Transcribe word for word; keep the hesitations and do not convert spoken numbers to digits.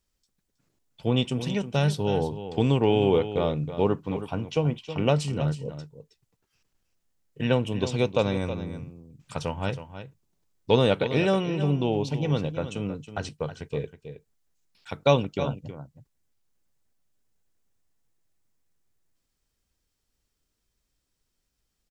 돈이 좀 생겼다 해서 돈으로 약간 너를 보는 관점이 달라지진 않을 것 같아. 일 년 정도 사귀었다는 가정하에 너는 약간 일 년 정도 사귀면 약간 좀 아직도 그렇게 가까운 느낌 아니야?